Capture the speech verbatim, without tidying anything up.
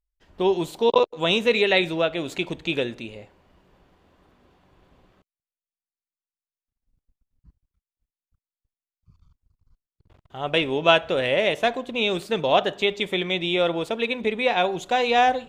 तो उसको वहीं से रियलाइज हुआ कि उसकी खुद की गलती है। हाँ भाई वो बात तो है, ऐसा कुछ नहीं है, उसने बहुत अच्छी अच्छी फिल्में दी है और वो सब, लेकिन फिर भी आ, उसका यार